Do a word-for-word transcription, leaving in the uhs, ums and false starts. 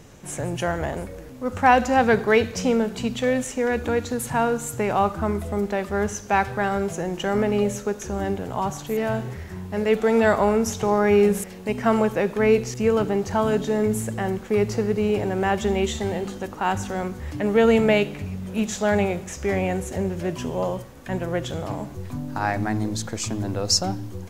in German. We're proud to have a great team of teachers here at Deutsches Haus. They all come from diverse backgrounds in Germany, Switzerland, and Austria. And they bring their own stories. They come with a great deal of intelligence and creativity and imagination into the classroom and really make each learning experience individual and original. Hi, my name is Christian Mendoza.